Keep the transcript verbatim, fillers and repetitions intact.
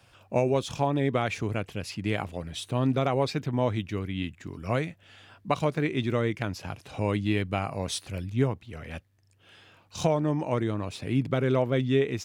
آوازخوان به شهرت رسیده افغانستان در اواسط ماه جاری جولای به خاطر اجرای کنسرت‌های به استرالیا بیاید. خانم آریانا سعید بر علاوه